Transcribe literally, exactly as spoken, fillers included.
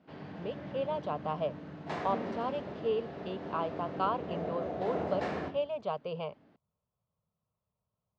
में खेला जाता है। औपचारिक खेल एक आयताकार इंडोर कोर्ट पर खेले जाते हैं।